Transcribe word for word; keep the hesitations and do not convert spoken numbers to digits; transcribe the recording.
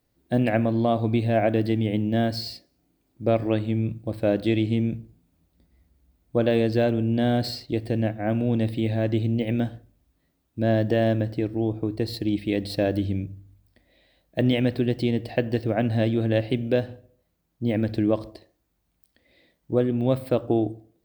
أنعم الله بها على جميع الناس برهم وفاجرهم، ولا يزال الناس يتنعمون في هذه النعمة ما دامت الروح تسري في أجسادهم. النعمة التي نتحدث عنها أيها الأحبة نعمة الوقت، والموفق